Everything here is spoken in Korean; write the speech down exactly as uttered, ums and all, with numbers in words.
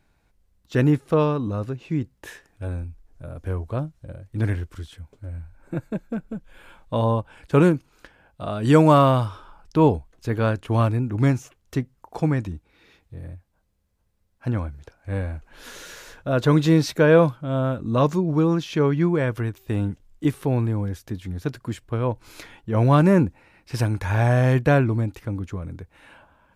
제니퍼 러브 휴이트라는 어, 배우가 어, 이 노래를 부르죠. 예. 어, 저는 어, 이 영화도 제가 좋아하는 로맨틱 코미디 예, 한 영화입니다. 예. 아, 정지인 씨가요. 아, Love will show you everything if only 오에스티 중에서 듣고 싶어요. 영화는 세상 달달 로맨틱한 거 좋아하는데